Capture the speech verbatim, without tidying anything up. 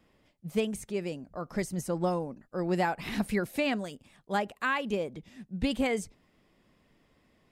Thanksgiving or Christmas alone or without half your family like I did, because